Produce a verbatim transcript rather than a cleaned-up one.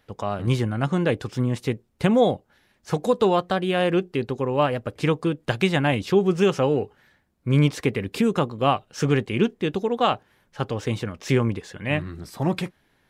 とかにじゅうななふん台突入しててもそこと渡り合えるっていうところはやっぱ記録だけじゃない勝負強さを身につけてる嗅覚が優れているっていうところが佐藤選手の強みですよね、うん、その結